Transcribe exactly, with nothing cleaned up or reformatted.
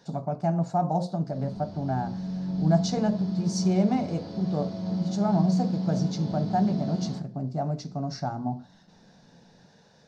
insomma qualche anno fa a Boston che abbiamo fatto una, una cena tutti insieme e appunto dicevamo, ma sai che quasi cinquanta anni che noi ci frequentiamo e ci conosciamo.